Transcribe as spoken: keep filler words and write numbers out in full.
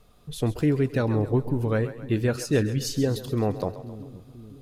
sont prioritairement recouvrés et versés à l'huissier instrumentant.